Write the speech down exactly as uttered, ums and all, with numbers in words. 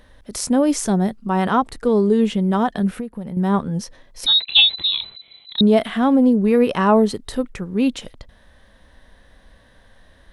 Its snowy summit, by an optical illusion not unfrequent in mountains, and yet how many weary hours it took to reach it!